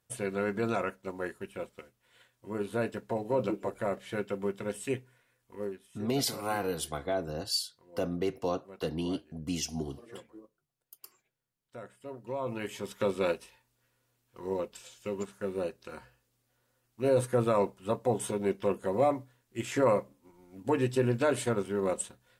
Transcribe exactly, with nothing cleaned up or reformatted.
на вебинарах на моих участвовать. Вы за эти полгода, пока все это будет расти, вы... Més rares vegades també pot tenir bismunt. Так, что главное еще сказать? Вот, чтобы сказать-то. Ну, я сказал, за полцены только вам. Еще будете ли дальше развиваться?